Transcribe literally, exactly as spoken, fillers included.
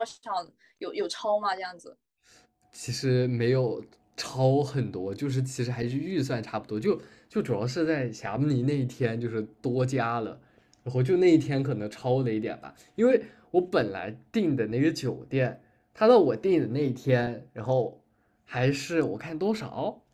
上有有超吗？这样子？其实没有超很多，就是其实还是预算差不多，就就主要是在霞慕尼那一天就是多加了，然后就那一天可能超了一点吧，因为我本来订的那个酒店，他到我订的那一天，然后还是我看多少。